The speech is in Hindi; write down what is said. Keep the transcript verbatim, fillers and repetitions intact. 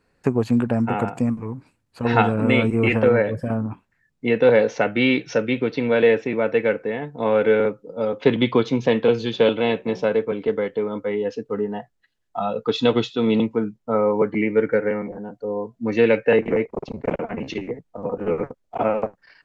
से कोचिंग के टाइम पे करते हाँ हैं लोग, सब हो हाँ, नहीं जाएगा, ये हो ये तो जाएगा, है, वैसे आएगा। ये तो है, सभी सभी कोचिंग वाले ऐसी बातें करते हैं। और अ, फिर भी कोचिंग सेंटर्स जो चल रहे हैं इतने सारे खुल के बैठे हुए हैं भाई, ऐसे थोड़ी ना है। अ, कुछ ना कुछ तो मीनिंगफुल वो डिलीवर कर रहे होंगे ना, तो मुझे लगता है कि भाई कोचिंग करवानी चाहिए। और